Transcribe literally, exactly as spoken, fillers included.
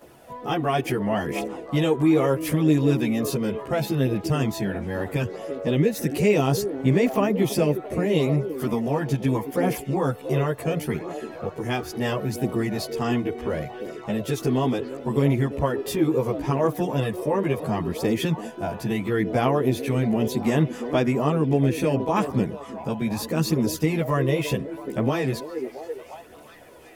I'm Roger Marsh. You know, we are truly living in some unprecedented times here in America, and amidst the chaos, you may find yourself praying for the Lord to do a fresh work in our country. Well, perhaps now is the greatest time to pray. And in just a moment, we're going to hear part two of a powerful and informative conversation. Uh, today, Gary Bauer is joined once again by the Honorable Michelle Bachmann. They'll be discussing the state of our nation and why it is